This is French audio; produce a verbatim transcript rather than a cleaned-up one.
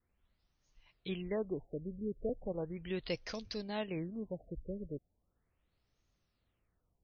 Il lègue sa bibliothèque à la bibliothèque cantonale et universitaire de